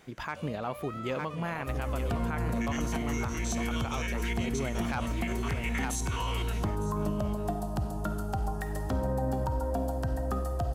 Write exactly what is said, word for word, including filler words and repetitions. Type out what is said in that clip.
มีภาคเหนือเราฝุ่นเยอะมากๆนะครับตอนนี้ภาคเหนือก็ค่อนข้างลำบากนะครับก็เอาใจช่วยด้วยนะครับด้วยนะครับ